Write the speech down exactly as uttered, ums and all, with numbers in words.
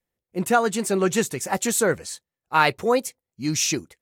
Intelligence and logistics at your service. I point, you shoot.